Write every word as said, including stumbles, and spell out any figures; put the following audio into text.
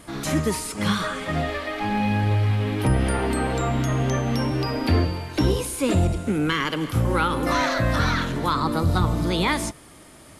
to the sky. He said, Madam Crow, you are the loveliest